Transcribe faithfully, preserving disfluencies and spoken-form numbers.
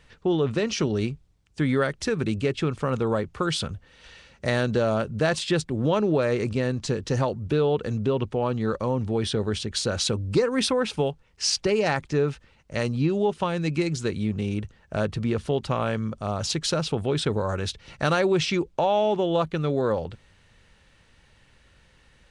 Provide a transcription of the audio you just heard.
who will eventually, through your activity, get you in front of the right person. And uh, that's just one way, again, to, to help build and build upon your own voiceover success. So get resourceful, stay active, and you will find the gigs that you need uh, to be a full-time, uh, successful voiceover artist. And I wish you all the luck in the world.